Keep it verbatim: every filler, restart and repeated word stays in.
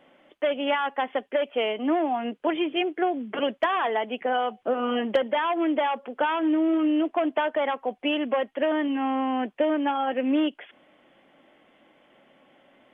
speria ca să plece. Nu, pur și simplu brutal, adică dădea unde apuca, nu, nu conta că era copil, bătrân, tânăr, mic.